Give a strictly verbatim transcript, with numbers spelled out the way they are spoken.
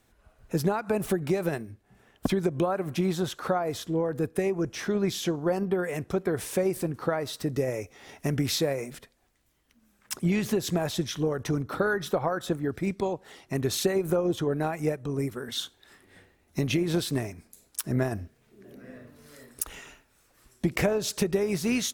has not been forgiven through the blood of Jesus Christ, Lord, that they would truly surrender and put their faith in Christ today and be saved. Use this message, Lord, to encourage the hearts of your people and to save those who are not yet believers. In Jesus' name, amen. Amen. Because today's Easter,